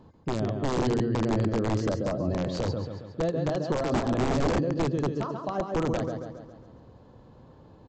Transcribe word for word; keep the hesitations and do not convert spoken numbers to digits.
you know, or you're, you're going to hit the reset button there. So that, that's where I'm at. I mean, the, the, the top five quarterbacks